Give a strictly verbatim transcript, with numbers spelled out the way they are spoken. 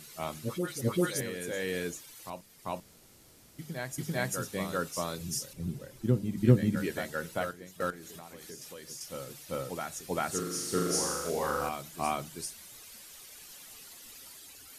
Um, the first thing I would say is, say is prob- prob- you can access, you can access Vanguard funds anywhere. You don't need to be, you don't need to be a Vanguard. In fact, Vanguard is not a good place to, to hold assets, hold assets or, or um, um, just